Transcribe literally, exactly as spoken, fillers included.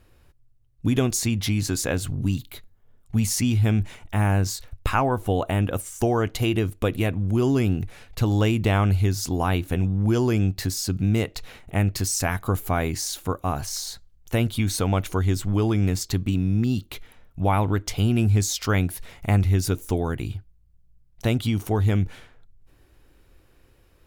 We don't see Jesus as weak. We see him as powerful and authoritative, but yet willing to lay down his life and willing to submit and to sacrifice for us. Thank you so much for his willingness to be meek while retaining his strength and his authority. Thank you for him